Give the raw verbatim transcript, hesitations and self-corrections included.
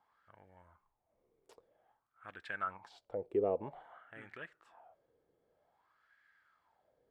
Og hadde ikke en angsttanke i verden, egentlig.